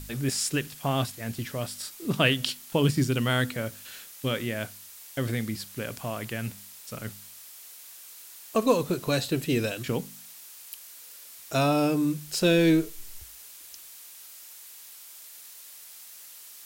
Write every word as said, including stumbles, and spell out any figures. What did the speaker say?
like this slipped past the antitrust like policies in America, but yeah, everything be split apart again. So I've got a quick question for you then. Sure. Um, so